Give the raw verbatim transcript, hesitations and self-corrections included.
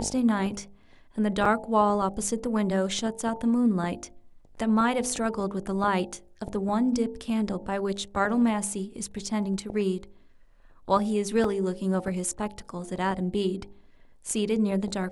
Thursday night, and the dark wall opposite the window shuts out the moonlight that might have struggled with the light of the one dip candle by which Bartle Massey is pretending to read, while he is really looking over his spectacles at Adam Bede, seated near the dark